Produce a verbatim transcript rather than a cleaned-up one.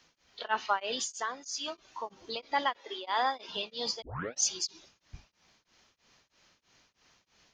Rafael Sanzio completa la tríada de genios del marxismo.